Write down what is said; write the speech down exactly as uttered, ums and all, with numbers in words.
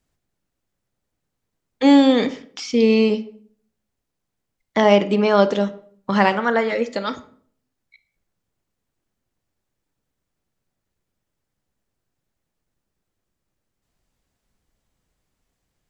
Mm, sí. A ver, dime otro. Ojalá no me lo haya visto, ¿no?